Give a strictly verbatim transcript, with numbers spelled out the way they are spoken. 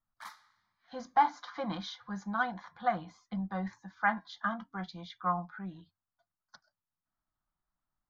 His best finish was ninth place in both the French and British Grand Prix.